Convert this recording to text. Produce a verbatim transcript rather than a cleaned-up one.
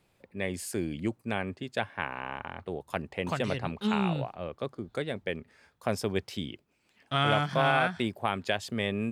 ในสื่อยุคนั้นที่จะหาตัวคอนเทนต์ที่จะมาทำข่าวอ่ะเออก็คือก็ยังเป็นคอนเซอร์เวทีฟแล้วก็ตีความ judgment